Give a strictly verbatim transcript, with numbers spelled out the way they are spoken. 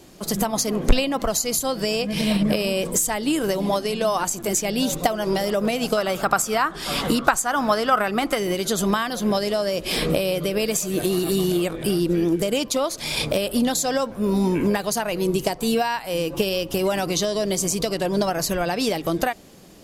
Estamos en pleno proceso de eh, salir de un modelo asistencialista, un modelo médico de la discapacidad y pasar a un modelo realmente de derechos humanos, un modelo de eh, deberes y, y, y, y derechos eh, y no solo una cosa reivindicativa eh, que, que, bueno, que yo necesito que todo el mundo me resuelva la vida, al contrario.